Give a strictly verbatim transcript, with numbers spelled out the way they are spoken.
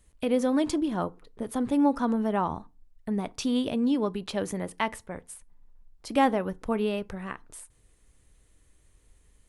It is only to be hoped that something will come of it all, and that T and you will be chosen as experts, together with Portier perhaps.